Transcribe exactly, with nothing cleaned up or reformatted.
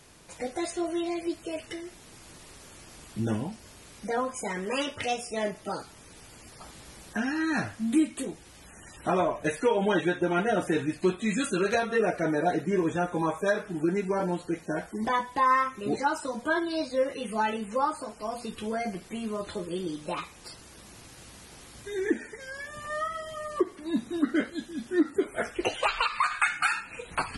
Est-ce que t'as sauvé la vie de quelqu'un? Non. Donc ça m'impressionne pas. Ah. Du tout. Alors, est-ce qu'au moins je vais te demander un service? Peux-tu juste regarder la caméra et dire aux gens comment faire pour venir voir mon spectacle? Papa, les oh. gens sont pas niaiseux, ils vont aller voir sur ton site web et puis ils vont trouver les dates.